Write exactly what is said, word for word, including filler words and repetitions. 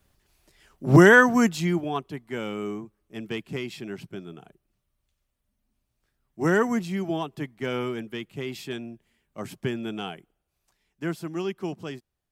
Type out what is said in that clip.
Where would you want to go and vacation or spend the night? Where would you want to go and vacation or spend the night? There's some really cool places.